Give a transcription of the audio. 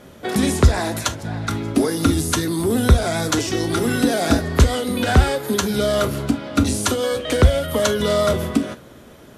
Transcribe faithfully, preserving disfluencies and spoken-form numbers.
This chat, when you say moolah, we show moolah. Don't have me love, it's okay, my love.